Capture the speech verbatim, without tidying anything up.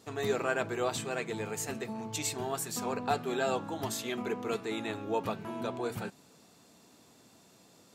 medio rara, pero va a ayudar a que le resaltes muchísimo más el sabor a tu helado. Como siempre, proteína en Wopak nunca puede faltar.